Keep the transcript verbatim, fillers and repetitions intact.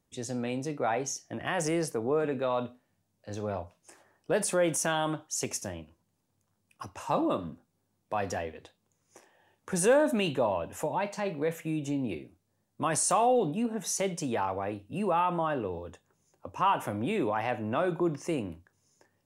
which is a means of grace, and as is the Word of God as well. Let's read Psalm sixteen, a poem by David. Preserve me, God, for I take refuge in you. My soul, you have said to Yahweh, you are my Lord. Apart from you, I have no good thing.